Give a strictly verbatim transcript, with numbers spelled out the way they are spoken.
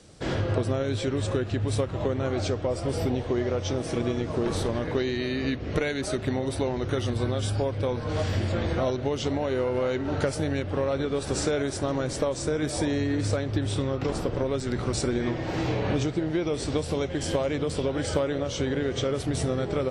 Poznavajući rusku ekipu, svakako je najveća opasnost njihovi igrači na sredini koji su onako i previsoki, mogu slovno da kažem, za naš sport, ali, ali bože moj, ovaj, kasnije mi je proradio dosta servis, nama je stao servis i, i samim tim su na dosta prolazili kroz sredinu. Međutim, vidio se dosta lepih stvari i dosta dobrih stvari u našoj igri večeras, mislim da ne treba da